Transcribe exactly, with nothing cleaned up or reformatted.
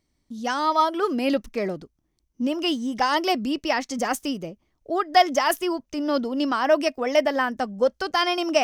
ಯಾವಾಗ್ಲೂ ಮೇಲುಪ್ಪು ಕೇಳೋದು! ನಿಮ್ಗೆ ಈಗಾಗ್ಲೇ ಬಿ.ಪಿ. ಅಷ್ಟ್ ಜಾಸ್ತಿ ಇದೆ, ಊಟ್ದಲ್ ಜಾಸ್ತಿ ಉಪ್ಪು ತಿನ್ನೋದು ನಿಮ್ ಆರೋಗ್ಯಕ್ ಒಳ್ಳೇದಲ್ಲ ಅಂತ ಗೊತ್ತು ತಾನೇ ನಿಮ್ಗೆ!